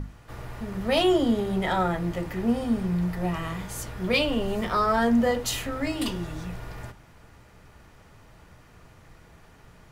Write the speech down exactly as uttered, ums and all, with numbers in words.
Rain on the green grass, rain on the tree.